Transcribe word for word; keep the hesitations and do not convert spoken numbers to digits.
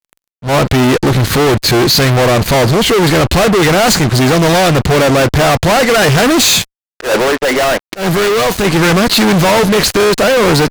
might be looking forward to seeing what unfolds. I'm not sure if he's going to play, but we can ask him because he's on the line, the Port Adelaide Power Play. G'day, Hamish. G'day, boys. How you going? Oh, very well, thank you very much. Are you involved next Thursday, or is it